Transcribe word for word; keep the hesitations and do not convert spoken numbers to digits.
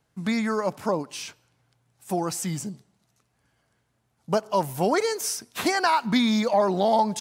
be your approach for a season. But avoidance cannot be our long-term